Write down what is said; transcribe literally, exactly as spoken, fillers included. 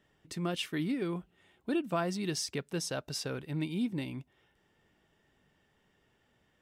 too much for you, we'd advise you to skip this episode in the evening.